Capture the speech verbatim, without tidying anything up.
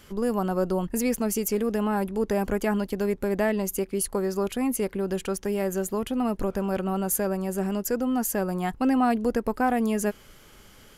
Особливо наведу. Звісно, всі ці люди мають бути притягнуті до відповідальності як військові злочинці, як люди, що стоять за злочинами проти мирного населення, за геноцидом населення. Вони мають бути покарані за